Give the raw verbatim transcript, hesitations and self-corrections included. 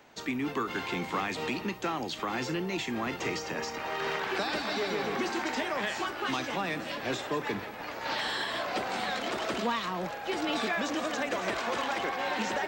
New Burger King fries beat McDonald's fries in a nationwide taste test. Thank you. Mister Potato Head. My client has spoken. Wow. Excuse me, sir. Mister Potato Head, for the record, is that